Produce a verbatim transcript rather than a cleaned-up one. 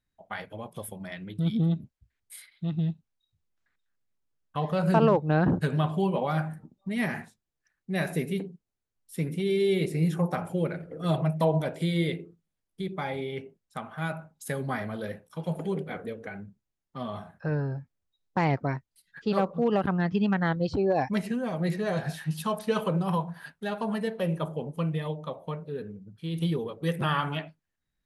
ออกไปเพราะว่า performance ไม่ดีอือฮึอือฮึเขาก็ตถึงลกเนอะถึงมาพูดบอกว่าเนี่ยเนี่ยสิ่งที่สิ่งที่สิ่งที่โชตะพูดอ่ะเออมันตรงกับที่ที่ไปสัมภาษณ์เซลล์ใหม่มาเลยเขาก็พูดแบบเดียวกันเออเออแปลกว่ะทีเราพูดเราทำงานที่นี่มานานไม่เชื่อไม่เชื่อไม่เชื่อชอบเชื่อคนนอกแล้วก็ไม่ได้เป็นกับผมคนเดียวกับคนอื่นพี่ที่อยู่แบบเวียดนามเนี้ย